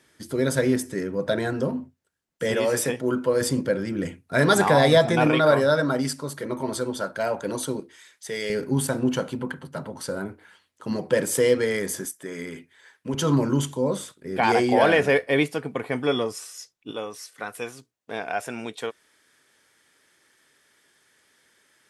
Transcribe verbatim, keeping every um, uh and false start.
estuvieras ahí este, botaneando, Sí, pero sí, ese sí. pulpo es imperdible. Además de que de No, allá suena tienen una variedad rico. de mariscos que no conocemos acá o que no se, se usan mucho aquí porque pues tampoco se dan, como percebes, este, muchos moluscos. Eh, vi ahí Caracoles. a- He, he visto que, por ejemplo, los, los franceses eh, hacen mucho